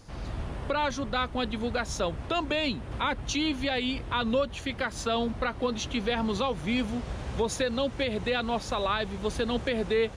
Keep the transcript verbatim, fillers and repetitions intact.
para ajudar com a divulgação. Também ative aí a notificação para quando estivermos ao vivo, você não perder a nossa live, você não perder